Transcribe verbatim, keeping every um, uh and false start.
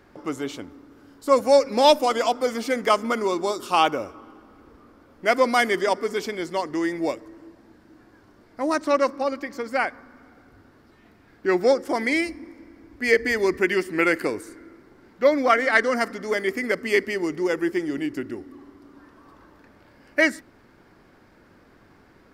opposition. So vote more for the opposition, government will work harder. Never mind if the opposition is not doing work. And what sort of politics is that? You vote for me, P A P will produce miracles. Don't worry, I don't have to do anything, the P A P will do everything you need to do. It's